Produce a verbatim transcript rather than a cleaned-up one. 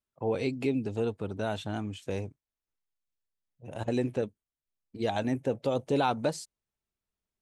هو ايه الجيم ديفلوبر ده؟ عشان انا مش فاهم. هل انت يعني انت بتقعد تلعب بس؟